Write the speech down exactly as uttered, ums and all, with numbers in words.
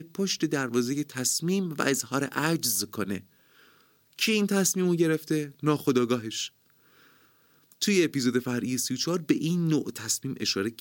پشت دروازه تصمیم و اظهار عجز کنه. کی این تصمیمو گرفته؟ ناخودآگاهش. توی اپیزود فرعی سی و چهار به این نوع تصمیم اشاره